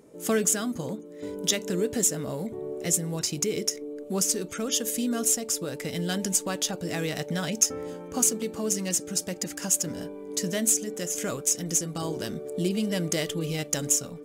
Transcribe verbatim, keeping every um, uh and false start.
For example, Jack the Ripper's M O, as in what he did, was to approach a female sex worker in London's Whitechapel area at night, possibly posing as a prospective customer, to then slit their throats and disembowel them, leaving them dead where he had done so.